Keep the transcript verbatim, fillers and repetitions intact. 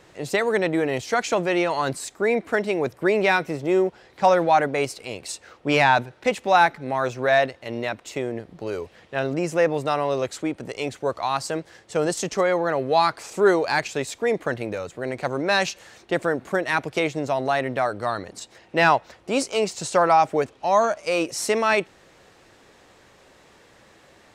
And today we're going to do an instructional video on screen printing with Green Galaxy's new color water-based inks. We have Pitch Black, Mars Red, and Neptune Blue. Now these labels not only look sweet, but the inks work awesome. So in this tutorial we're going to walk through actually screen printing those. We're going to cover mesh, different print applications on light and dark garments. Now these inks to start off with are a semi